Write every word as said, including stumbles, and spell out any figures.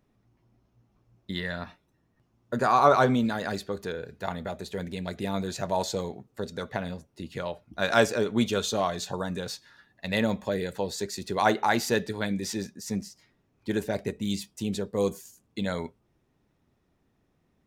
Yeah. Like, I I mean, I I spoke to Donnie about this during the game, like, the Islanders have also for their penalty kill, a as, uh, we just saw, is horrendous, and they don't play a full sixty-two. I I said to him, "This is since due to the fact that these teams are both, you know"